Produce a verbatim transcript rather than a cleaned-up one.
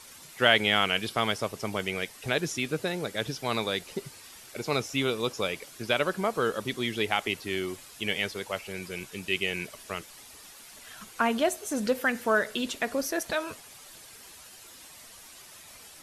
dragging it on. I just found myself at some point being like, can I just see the thing? Like, I just want to like, I just want to see what it looks like. Does that ever come up, or are people usually happy to, you know, answer the questions and, and dig in up front? I guess this is different for each ecosystem.